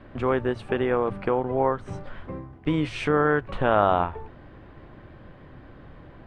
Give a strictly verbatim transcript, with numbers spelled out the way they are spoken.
enjoyed this video of Guild Wars, be sure to